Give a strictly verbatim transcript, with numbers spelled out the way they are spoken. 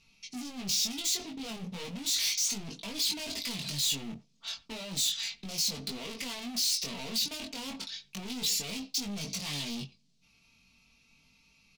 Δημοσίευσε επιπλέον πόντους στην Allsmart κάρτα σου. Πώς? Μέσω του All Counts στο Allsmart App που ήρθε και μετράει.